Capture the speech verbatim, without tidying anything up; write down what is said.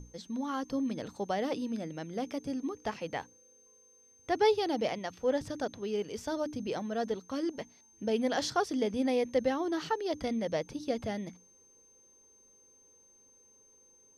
مجموعة من الخبراء من المملكة المتحدة. تبين بأن فرص تطوير الإصابة بأمراض القلب بين الأشخاص الذين يتبعون حمية نباتية